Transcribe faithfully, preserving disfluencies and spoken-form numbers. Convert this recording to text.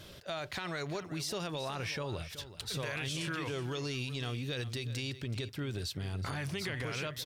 Uh, Conrad, what we still have a lot of show left, so I need true. you to really, you know, you got to dig deep and get through this, man. So, I think I got it.